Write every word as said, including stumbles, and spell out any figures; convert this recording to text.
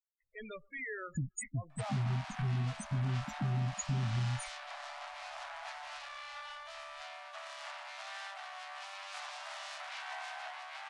in the fear of God.